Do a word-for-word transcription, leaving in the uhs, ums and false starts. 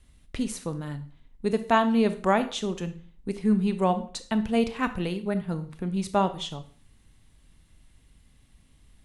peaceful man, with a family of bright children with whom he romped and played happily when home from his barber shop.